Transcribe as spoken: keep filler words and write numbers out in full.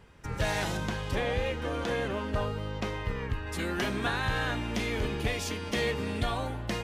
Down, take a little note to remind you in case you didn't know.